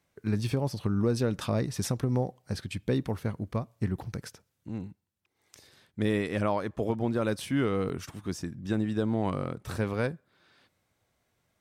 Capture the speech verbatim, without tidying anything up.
la différence entre le loisir et le travail, c'est simplement est-ce que tu payes pour le faire ou pas, et le contexte. Mmh. Mais et alors, et pour rebondir là-dessus, euh, je trouve que c'est bien évidemment euh, très vrai.